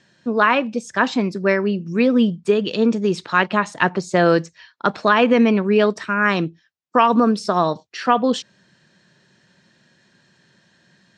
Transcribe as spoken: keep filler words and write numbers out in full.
live discussions where we really dig into these podcast episodes, apply them in real time, problem solve, troubleshoot.